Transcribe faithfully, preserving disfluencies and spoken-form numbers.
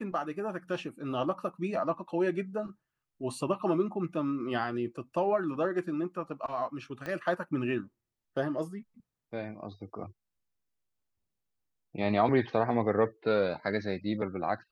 ممكن بعد كده تكتشف ان علاقتك بيه علاقه قويه جدا، والصداقه ما بينكم تم يعني تتطور لدرجه ان انت تبقى مش متخيل حياتك من غيره. فاهم قصدي؟ فاهم قصدك اه. يعني عمري بصراحة ما جربت حاجة زي دي، بل بالعكس